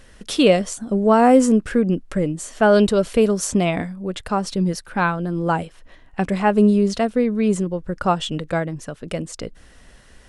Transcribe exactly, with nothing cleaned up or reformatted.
Archias, a wise and prudent prince, fell into a fatal snare, which cost him his crown and life, after having used every reasonable precaution to guard himself against it.